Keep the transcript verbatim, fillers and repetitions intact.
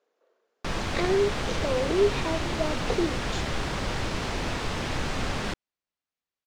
And so we have the peach.